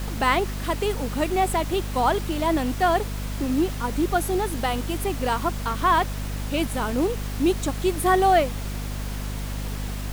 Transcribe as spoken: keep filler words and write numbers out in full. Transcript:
Bank खाते उघडण्यासाठी call केल्यानंतर तुम्ही आधीपासूनच बँकेचे ग्राहक आहात हे जाणून मी चकित झालोय.